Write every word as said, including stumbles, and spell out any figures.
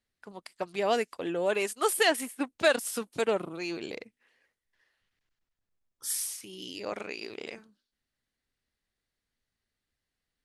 como que cambiaba de colores, no sé, así súper, súper horrible. Sí, horrible.